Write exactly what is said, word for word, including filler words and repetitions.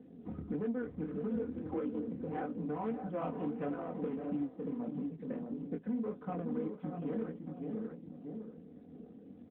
Remember, in this equation, to have non-job income outweigh fees for the monthly expense. The three most common ways to generate.